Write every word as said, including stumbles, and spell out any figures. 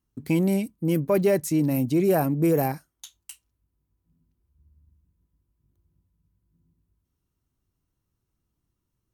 Oṣù kìíní ni bọ́jẹ́ẹ̀tì Nàìjíríà ń gbéra.